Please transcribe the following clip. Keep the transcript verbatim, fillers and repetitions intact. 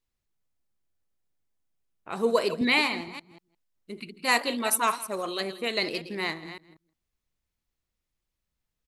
هو ادمان. انت جبتها كلمة صح، والله فعلا ادمان.